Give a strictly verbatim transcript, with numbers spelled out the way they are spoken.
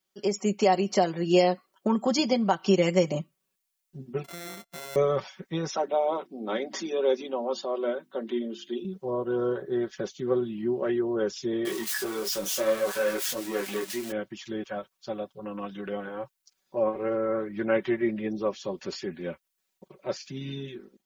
ਇਸ ਦੀ ਤਿਆਰੀ ਚੱਲ ਰਹੀ ਹੈ? ਹੁਣ ਕੁਝ ਹੀ ਦਿਨ ਬਾਕੀ ਰਹਿ ਗਏ ਨੇ। ਬਿਲਕੁਲ, ਇਹ ਸਾਡਾ ਨਾਈਨਥ ਈਅਰ ਹੈ ਜੀ, ਨੌਵਾਂ ਸਾਲ ਹੈ ਕੰਟੀਨਿਊਸਲੀ। ਔਰ ਇਹ festival you I O S A ਇੱਕ ਸੰਸਥਾ ਹੈ ਇੱਥੋਂ ਦੀ ਐਡਲੇਡ ਦੀ, ਮੈਂ ਪਿਛਲੇ ਚਾਰ ਸਾਲਾਂ ਤੋਂ ਉਹਨਾਂ ਨਾਲ ਜੁੜਿਆ ਹੋਇਆ, ਔਰ United Indians of south East India. ਅਸੀਂ